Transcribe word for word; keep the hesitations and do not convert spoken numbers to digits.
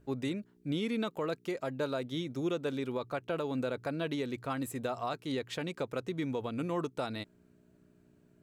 ಉದ್ದೀನ್ ನೀರಿನ ಕೊಳಕ್ಕೆ ಅಡ್ಡಲಾಗಿ ದೂರದಲ್ಲಿರುವ ಕಟ್ಟಡವೊಂದರ ಕನ್ನಡಿಯಲ್ಲಿ ಕಾಣಿಸಿದ ಆಕೆಯ ಕ್ಷಣಿಕ ಪ್ರತಿಬಿಂಬವನ್ನು ನೋಡುತ್ತಾನೆ.